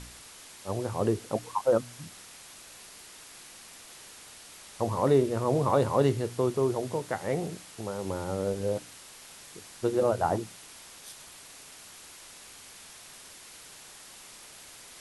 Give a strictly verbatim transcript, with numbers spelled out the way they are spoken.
Ông cứ hỏi đi, ông hỏi không? Không hỏi đi, không muốn hỏi thì hỏi đi, tôi tôi không có cản mà mà tôi cho là đại.